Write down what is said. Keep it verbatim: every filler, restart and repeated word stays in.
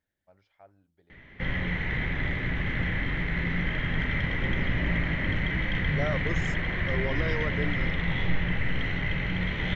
ملوش حل بلاد. لا بص، والله هو ده اللي